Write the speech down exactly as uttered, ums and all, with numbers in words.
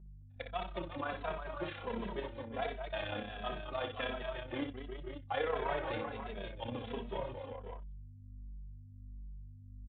My push from the bit from back and I can read, read, read, I writing on the footboard.